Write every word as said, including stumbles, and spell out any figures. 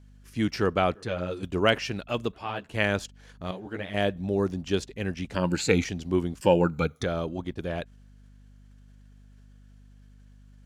future about uh, the direction of the podcast. Uh, we're going to add more than just energy conversations moving forward, but uh, we'll get to that